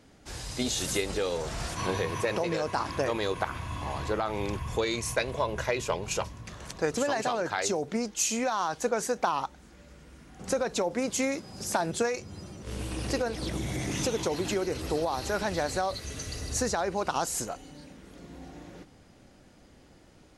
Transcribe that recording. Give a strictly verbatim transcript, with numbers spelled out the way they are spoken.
第一时间就对在都没有打，对，都没有打啊，就让灰三矿开爽爽。对，这边来到了九 B G 啊，这个是打这个九 B G 闪追，这个这个九 B G 有点多啊，这个看起来是要四小一波打死了。